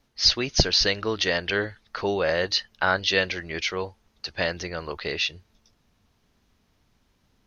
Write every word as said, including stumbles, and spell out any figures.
Suites are single-gender, co-ed, and gender-neutral, depending on location.